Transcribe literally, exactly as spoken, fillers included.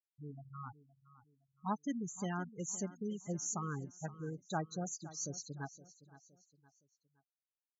Often the sound is simply a sign of your digestive system.